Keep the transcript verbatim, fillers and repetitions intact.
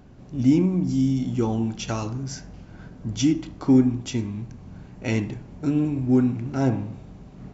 Lim Yi Yong Charles Jit Koon Ch'ng and Ng Woon Lam